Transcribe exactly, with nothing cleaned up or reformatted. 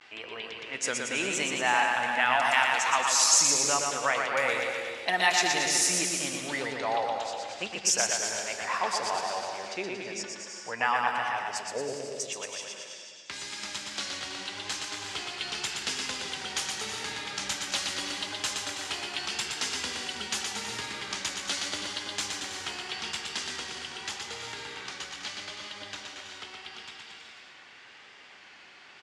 It's amazing that I now have this house sealed up the right way, and I'm actually going to see it in real dollars. I think it's going to make our house a lot healthier too, because we're now not going to have this mold situation.